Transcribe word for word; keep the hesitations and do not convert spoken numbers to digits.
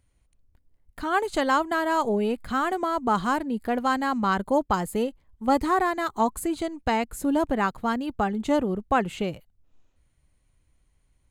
ખાણ ચલાવનારાઓએ ખાણમાં બહાર નીકળવાના માર્ગો પાસે વધારાના ઑક્સિજન પેક સુલભ રાખવાની પણ જરૂર પડશે.